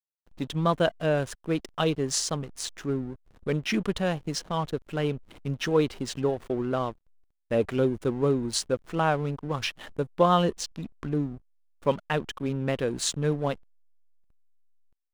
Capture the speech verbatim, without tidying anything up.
did Mother Earth great Ida's summits strew, when Jupiter, his heart of flame, enjoyed his lawful love. There glowed the rose, the flowering rush, the violet's deep blue, from out green meadows snow-white